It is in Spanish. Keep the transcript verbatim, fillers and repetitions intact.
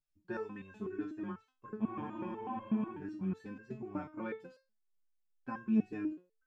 te domina sobre los demás, porque como eres consciente y como aprovechas, también se